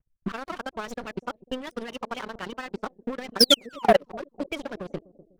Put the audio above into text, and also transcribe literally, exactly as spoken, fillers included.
ভাৰতৰ হাতত পৰাজিত হোৱাৰ পিছত ইংৰাজ অনুৰাগীসকলে আমাক গালি পাৰাৰ পিছত মোৰ দৰে ভাৰতীয় উত্তেজিত হৈ পৰিছিল।